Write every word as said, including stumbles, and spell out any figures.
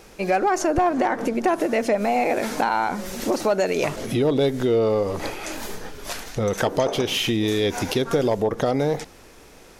Migăloasă, dar de activitate de femeie la gospodărie. Eu leg uh, capace și etichete la borcane.